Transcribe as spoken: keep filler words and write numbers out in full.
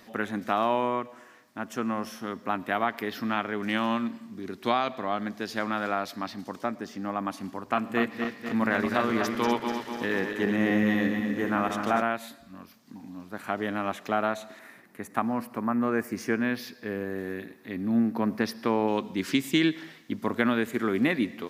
El presentador Nacho nos planteaba que es una reunión virtual, probablemente sea una de las más importantes, si no la más importante que hemos realizado, y esto eh, tiene bien a las claras, nos, nos deja bien a las claras que estamos tomando decisiones eh, en un contexto difícil y, por qué no decirlo, inédito.